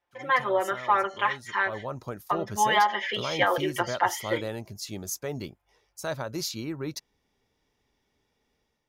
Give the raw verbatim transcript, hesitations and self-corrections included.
Dwi'n meddwl am y ffordd rataf, ond mwyaf effeithiol i'w dosbarthu. Slowdown in consumer spending. So far this year, retail